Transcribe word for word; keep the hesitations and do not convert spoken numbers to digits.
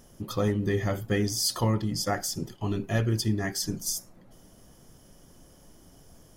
Some claim they have based Scottish accent on an Aberdeen accent.